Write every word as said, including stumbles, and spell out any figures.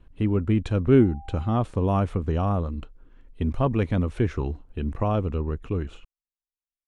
he would be tabooed to half the life of the island, in public and official, in private a recluse.